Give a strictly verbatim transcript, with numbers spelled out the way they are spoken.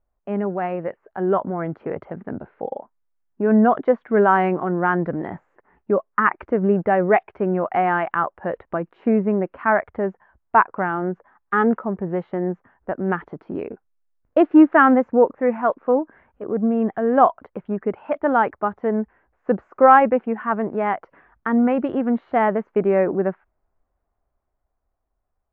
in a way that's a lot more intuitive than before. You're not just relying on randomness, you're actively directing your A I output by choosing the characters, backgrounds, and compositions that matter to you. If you found this walkthrough helpful, it would mean a lot if you could hit the like button, subscribe if you haven't yet, and maybe even share this video with a